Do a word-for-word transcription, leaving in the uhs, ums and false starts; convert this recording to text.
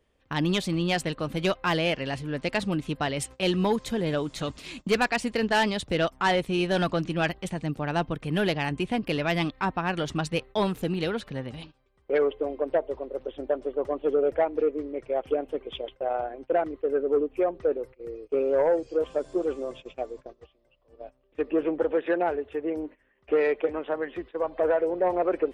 a niños y niñas del concello a leer en las bibliotecas municipales, el Moucho Leroucho. Lleva casi treinta años, pero ha decidido no continuar esta temporada porque no le garantizan que le vayan a pagar los más de once mil euros que le deben. Eu estou en contacto con representantes do Concello de Cambre, dime que a fianza que xa está en trámite de devolución, pero que, que outros facturas non se sabe cando se nos cobrar. Se ti és un profesional e che din que, que non saben se che van pagar ou non, a ver que